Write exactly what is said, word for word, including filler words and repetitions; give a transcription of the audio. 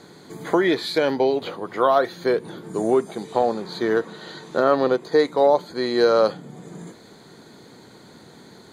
pre-assembled or dry fit the wood components here. Now I'm going to take off the uh,